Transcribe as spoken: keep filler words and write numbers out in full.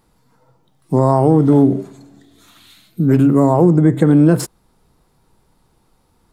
وأعوذ بك من نفس